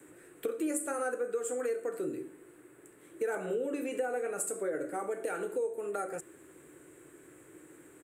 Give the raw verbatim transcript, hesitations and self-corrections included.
తృతీయ స్థానాధిపతి దోషం కూడా ఏర్పడుతుంది. ఇలా మూడు విధాలుగా నష్టపోయాడు. కాబట్టి అనుకోకుండా